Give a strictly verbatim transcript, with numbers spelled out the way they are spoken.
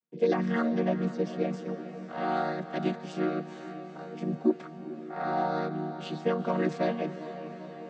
C'était la fin de la dissociation. Euh, C'est-à-dire que je, je me coupe, euh, je sais encore le faire.